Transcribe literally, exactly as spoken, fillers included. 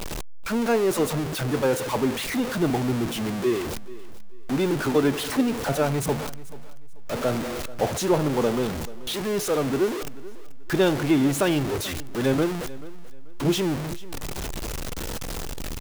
한강에서 잔디바에서 밥을 피크닉하는 먹는 느낌인데 우리는 그거를 피크닉 가자 해서 약간 억지로 하는 거라면 시드니 사람들은 그냥 그게 일상인 거지. 왜냐면 도심